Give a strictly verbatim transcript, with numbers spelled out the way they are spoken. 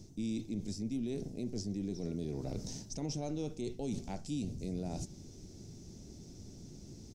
y imprescindible, imprescindible con el medio rural. Estamos hablando de que hoy, aquí, en la